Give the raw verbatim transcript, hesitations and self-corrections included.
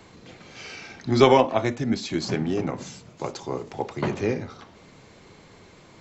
Nous avons arrêté Monsieur Semionov, votre propriétaire.